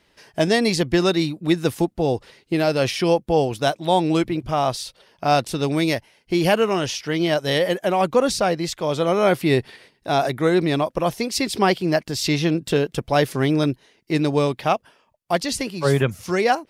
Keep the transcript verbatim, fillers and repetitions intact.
And then his ability with the football, you know, those short balls, that long looping pass uh, to the winger. He had it on a string out there. And, and I've got to say this, guys, and I don't know if you uh, agree with me or not, but I think since making that decision to, to play for England in the World Cup, I just think he's Freedom. freer.